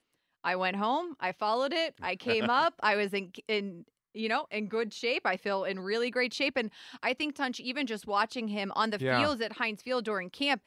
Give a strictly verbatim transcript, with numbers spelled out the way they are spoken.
I went home. I followed it. I came up. I was in, in, you know, in good shape. I feel in really great shape. And I think, Tunch, even just watching him on the yeah. fields at Heinz Field during camp,